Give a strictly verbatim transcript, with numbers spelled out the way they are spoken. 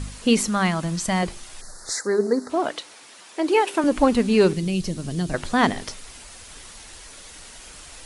He smiled and said, "Shrewdly put, and yet from the point of view of the native of another planet."